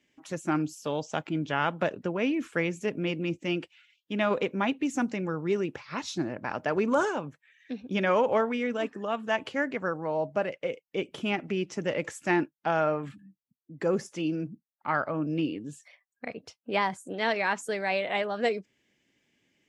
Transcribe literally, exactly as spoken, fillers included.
to some soul-sucking job. But the way you phrased it made me think, you know, it might be something we're really passionate about that we love, mm-hmm. you know, or we like love that caregiver role, but it, it, it can't be to the extent of ghosting our own needs. Right. Yes. No, you're absolutely right. I love that you